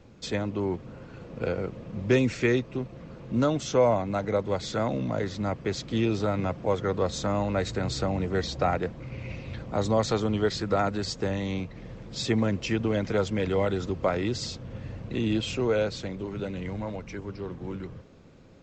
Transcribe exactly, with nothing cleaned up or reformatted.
Sendo é, bem feito, não só na graduação, mas na pesquisa, na pós-graduação, na extensão universitária. As nossas universidades têm se mantido entre as melhores do país e isso é, sem dúvida nenhuma, motivo de orgulho.